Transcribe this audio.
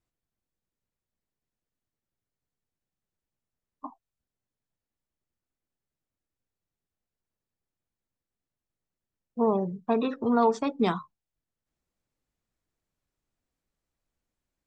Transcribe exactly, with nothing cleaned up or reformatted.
Ừ, edit cũng lâu phết nhở.